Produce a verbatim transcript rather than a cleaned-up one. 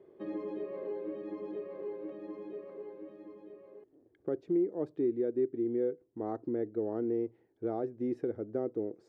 ਪੱਛਮੀ ਆਸਟ੍ਰੇਲੀਆ ਦੇ premier mark ਮੈਕਗੋਵਾਨ ਨੇ ਰਾਜ ਦੀ ਸਰਹੱਦਾਂ ਤੋਂ